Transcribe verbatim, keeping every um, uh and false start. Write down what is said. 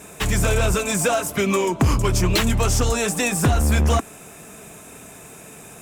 Завязанный за спину. Почему не пошел я здесь за светла?